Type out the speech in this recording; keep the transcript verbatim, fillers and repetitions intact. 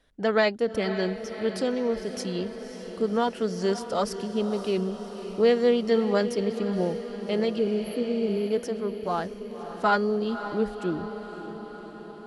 The ragged attendant, returning with the tea, could not resist asking him again whether he didn't want anything more, and again receiving a negative reply, finally withdrew.